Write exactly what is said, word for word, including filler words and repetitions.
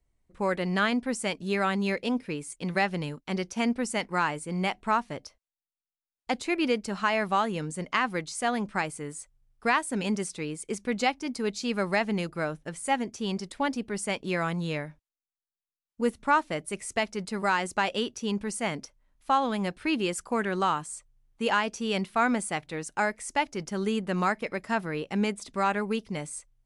report a nine percent year-on-year increase in revenue and a ten percent rise in net profit. Attributed to higher volumes and average selling prices, Grasim Industries is projected to achieve a revenue growth of seventeen to twenty percent year-on-year, with profits expected to rise by eighteen percent. Following a previous quarter loss, the I T and pharma sectors are expected to lead the market recovery amidst broader weakness,